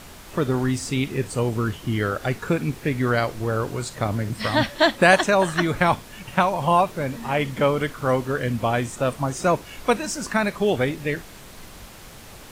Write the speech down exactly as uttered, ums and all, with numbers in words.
for the receipt, it's over here. I couldn't figure out where it was coming from. That tells you how how often I go to Kroger and buy stuff myself. But this is kind of cool. They they're